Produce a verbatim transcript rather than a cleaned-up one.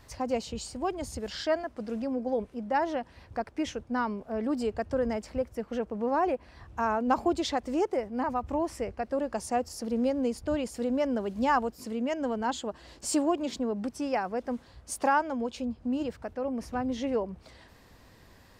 исходящие сегодня совершенно под другим углом. И даже, как пишут нам люди, которые на этих лекциях уже побывали, находишь ответы на вопросы, которые касаются современной истории, современного дня, вот современного нашего сегодняшнего бытия в этом странном очень мире, в котором мы с вами живем.